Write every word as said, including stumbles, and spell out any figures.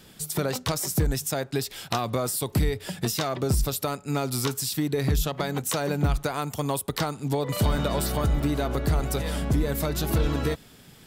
Vielleicht passt es dir nicht zeitlich, aber ist okay, ich habe es verstanden. Also sitz ich wieder hier, schreib eine Zeile nach der anderen. Aus Bekannten wurden Freunde, aus Freunden wieder Bekannte. Wie ein falscher Film, in dem